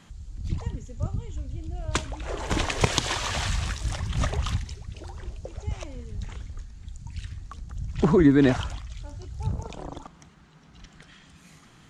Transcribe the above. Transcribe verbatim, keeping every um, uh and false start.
Putain, mais c'est pas vrai, je viens de... Putain. Oh, il est vénère.